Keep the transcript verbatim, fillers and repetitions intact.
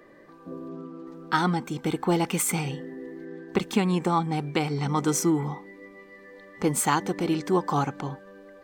Amati per quella che sei, perché ogni donna è bella a modo suo, pensato per il tuo corpo,